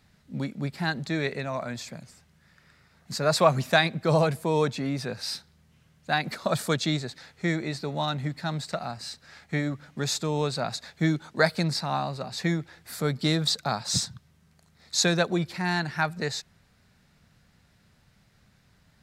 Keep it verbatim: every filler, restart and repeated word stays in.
We, we can't do it in our own strength. And so that's why we thank God for Jesus. Thank God for Jesus, who is the one who comes to us, who restores us, who reconciles us, who forgives us, so that we can have this